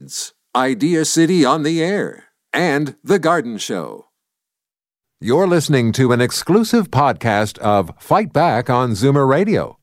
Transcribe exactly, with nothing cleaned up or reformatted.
Idea City on the Air, and The Garden Show. You're listening to an exclusive podcast of Fight Back on Zoomer Radio.